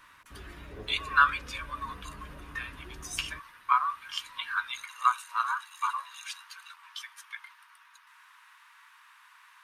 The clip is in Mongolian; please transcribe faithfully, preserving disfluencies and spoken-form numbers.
Эд намын тэр өнөөдөр хүнтэй нэгцлэн баруун гэрлэхний ханыг бас дараа баруун ертөнцөд хүндлэгддэг.